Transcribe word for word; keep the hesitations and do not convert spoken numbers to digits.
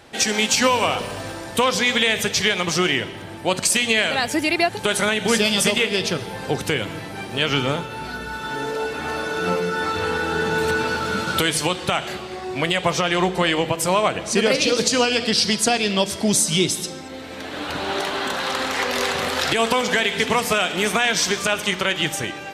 Чумичева тоже является членом жюри. Вот Ксения... Здравствуйте, ребята. То есть она не будет Ксения, сидеть... добрый вечер. Ух ты, неожиданно. То есть вот так. Мне пожали руку и его поцеловали. Сереж, человек из Швейцарии, но вкус есть. Дело в том, что, Гарик, ты просто не знаешь швейцарских традиций.